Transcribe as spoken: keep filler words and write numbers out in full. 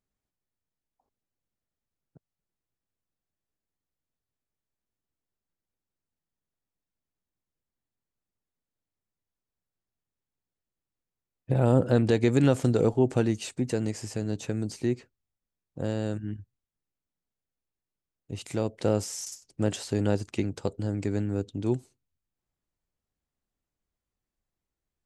Ja, ähm, der Gewinner von der Europa League spielt ja nächstes Jahr in der Champions League. Ähm, Ich glaube, dass Manchester United gegen Tottenham gewinnen wird. Und du?